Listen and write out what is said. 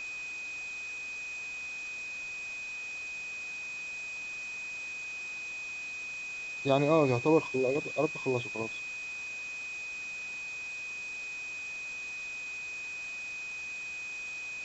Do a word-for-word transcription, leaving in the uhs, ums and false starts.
يعني اه يعتبر خل- قربت قربت اخلصه خلاص.